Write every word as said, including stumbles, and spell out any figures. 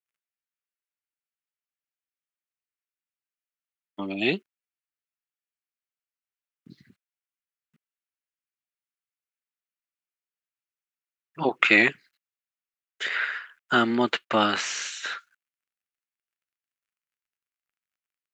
Ouais. OK. Un mot de passe.